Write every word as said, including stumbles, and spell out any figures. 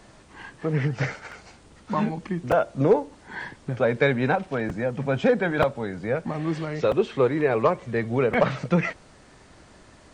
M-am oprit. Da, nu? Da. Ai terminat poezia? După ce ai terminat poezia, s-a dus Florin, a luat de gură patru.